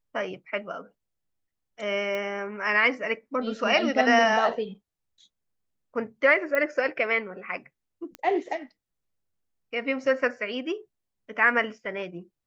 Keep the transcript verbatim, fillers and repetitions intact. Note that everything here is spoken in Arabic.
طيب حلو قوي. أم، انا عايز اسالك برضو ماشي، نبقى سؤال ويبقى نكمل بقى ده. تاني. كنت عايز اسالك سؤال كمان ولا حاجه. اسألي اسألي. كان في مسلسل صعيدي اتعمل السنه دي،